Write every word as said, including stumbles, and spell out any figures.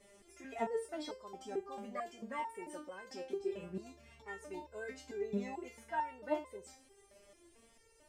And the Special Committee on COVID nineteen Vaccine Supply, J K J A V, has been urged to review its current vaccine